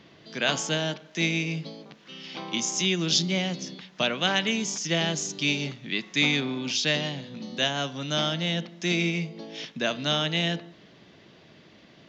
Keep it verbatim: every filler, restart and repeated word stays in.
красоты и сил уж нет, порвались связки, ведь ты уже давно не ты, давно не